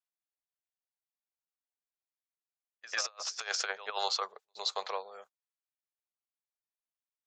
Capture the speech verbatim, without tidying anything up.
Exato, sim, sim. Ele não, só, não se controla. É.